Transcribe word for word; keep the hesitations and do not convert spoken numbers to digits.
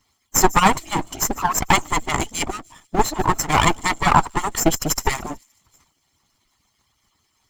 Sobald wir diesen Kurs Eigenwerte erheben, müssen unsere Eigenwerte auch berücksichtigt werden.